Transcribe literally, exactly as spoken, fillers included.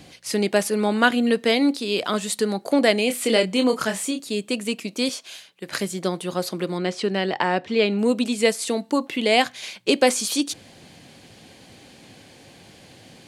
Ce n'est pas seulement Marine Le Pen qui est injustement condamnée, c'est la démocratie qui est exécutée. Le président du Rassemblement national a appelé à une mobilisation populaire et pacifique.